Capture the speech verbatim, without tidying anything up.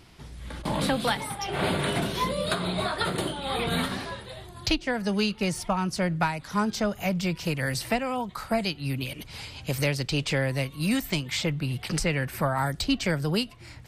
So blessed. Teacher of the Week is sponsored by Concho Educators Federal Credit Union. If there's a teacher that you think should be considered for our Teacher of the Week,